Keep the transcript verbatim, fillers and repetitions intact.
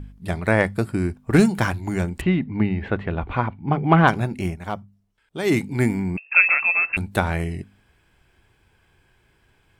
อย่างแรกก็คือเรื่องการเมืองที่มีเสถียรภาพมากๆนั่นเองนะครับและอีกหนึ่งสนใจ